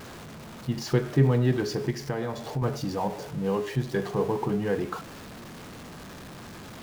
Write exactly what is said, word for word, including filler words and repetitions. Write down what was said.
Il souhaite témoigner de cette expérience traumatisante, mais refuse d'être reconnu à l'écran.